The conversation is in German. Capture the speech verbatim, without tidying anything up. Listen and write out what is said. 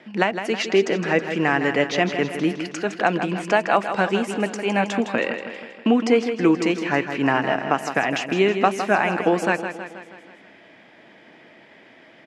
Leipzig steht im Halbfinale der Champions League, trifft am Dienstag auf Paris mit Trainer Tuchel. Mutig, blutig, Halbfinale. Was für ein Spiel, was für ein großer...